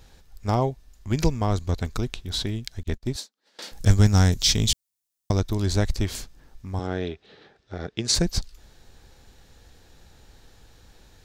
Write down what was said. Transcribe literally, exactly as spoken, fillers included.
Now, middle mouse button click, you see, I get this. And when I change color tool is active, my uh, inset